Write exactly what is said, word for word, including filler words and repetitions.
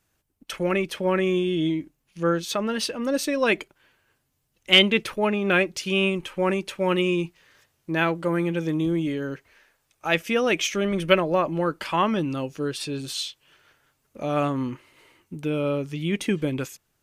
twenty twenty versus, I'm gonna say, I'm gonna say like end of twenty nineteen, twenty twenty, now going into the new year. I feel like streaming's been a lot more common though versus um the the YouTube end of th-